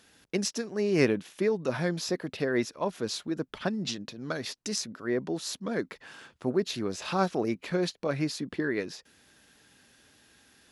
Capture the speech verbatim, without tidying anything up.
Instantly it had filled the Home Secretary's office with a pungent and most disagreeable smoke, for which he was heartily cursed by his superiors.